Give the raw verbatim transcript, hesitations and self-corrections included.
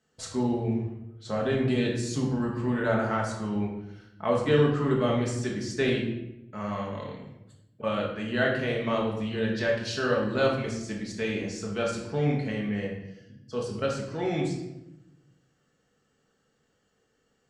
school, so I didn't get super recruited out of high school. I was getting recruited by Mississippi State, um, but the year I came out was the year that Jackie Sherrill left Mississippi State and Sylvester Croom came in. So Sylvester Croom's